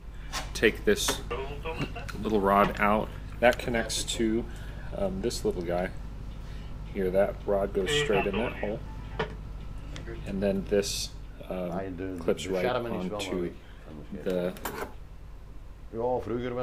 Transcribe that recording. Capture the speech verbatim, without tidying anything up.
take this little rod out. That connects to um, this little guy here. That rod goes straight in that hole, and then this um, clips right onto the